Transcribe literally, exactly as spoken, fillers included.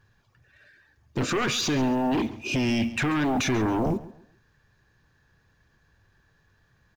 The first thing he turned to